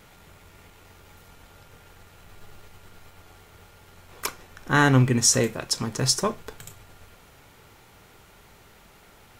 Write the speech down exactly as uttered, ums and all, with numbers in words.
And I'm going to save that to my desktop.